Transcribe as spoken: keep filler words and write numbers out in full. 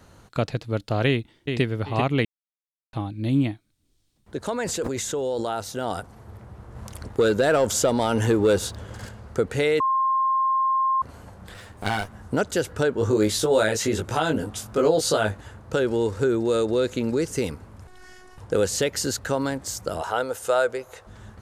ਕਥਿਤ ਵਰਤਾਰੇ ਤੇ ਵਿਵਹਾਰ ਲਈ ਥਾਂ ਨਹੀਂ ਹੈ। The comments that we saw last night were that of someone who was prepared, uh, not just people who he saw as his opponents, but also people who were working with him. There were sexist comments, they were homophobic,